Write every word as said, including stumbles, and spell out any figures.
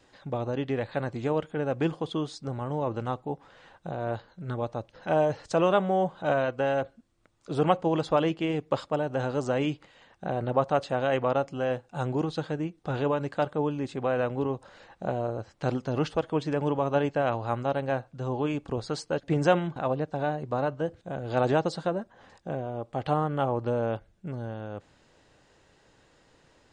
باغداري ډیره ښه نتیجه ورکړې ده، بالخصوص د مڼو او د ناکو نباتات. څلورم مو د زرمت په ولسوالۍ کې په خپله د هغه ځایي نباتات چې هغه عبارت له انګورو څخه دي په هغې باندې کار کول دي چې باید انګورو ته رشد ورکول شي د انګورو باغدارۍ ته، او همدارنګه د هغوی پروسس ته. پنځم اولیت هغه عبارت د غلجاتو څخه ده، پټان او د